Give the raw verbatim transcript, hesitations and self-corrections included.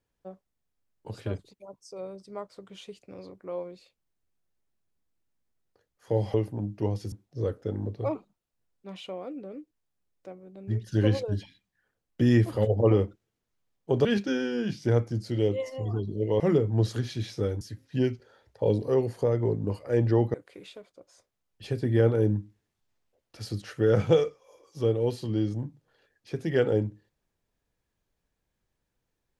Ja. Ich Okay. glaube, sie mag, äh, sie mag so Geschichten, also glaube ich. Vorgeholfen und du hast jetzt gesagt, deine Mutter. Oh, na schau an, dann. Dann, dann nehme ich Liegt das sie für Holle. richtig. B, Frau Holle. Und richtig, sie hat die zu der Yeah. zweitausend Euro Hölle. Muss richtig sein. Das ist die viertausend Euro Frage und noch ein Joker. Okay, ich schaff das. Ich hätte gern ein, das wird schwer sein auszulesen. Ich hätte gern ein